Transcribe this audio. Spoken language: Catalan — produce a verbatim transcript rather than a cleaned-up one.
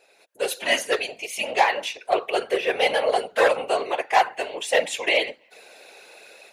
Després de vint-i-cinc anys, el plantejament en l'entorn del mercat de mossèn Sorell